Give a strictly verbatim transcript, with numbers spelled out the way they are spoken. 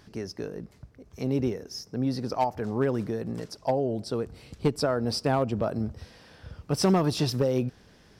is good, and it is. The music is often really good, and it's old, so it hits our nostalgia button. But some of it's just vague.